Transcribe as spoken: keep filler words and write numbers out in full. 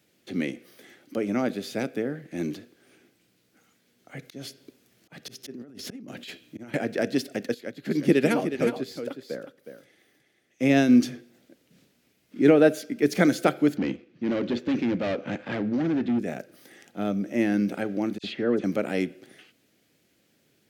to me. But, you know, I just sat there and I just I just didn't really say much. You know, I, I just I just I couldn't get it out. Get it I was out. just, stuck, I was just there. stuck there. And, you know, that's it's kind of stuck with me, you know, just thinking about I, I wanted to do that. Um, and I wanted to share with him, but I